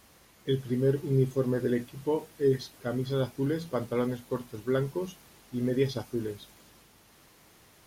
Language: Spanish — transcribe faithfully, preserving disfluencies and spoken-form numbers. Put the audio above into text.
El primer uniforme del equipo es camisas azules, pantalones cortos blancos y medias azules.